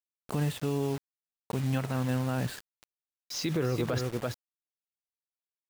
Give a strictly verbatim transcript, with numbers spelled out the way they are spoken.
con eso con Jordan en una vez. Sí, pero lo, sí, que, pero pasa, lo que pasa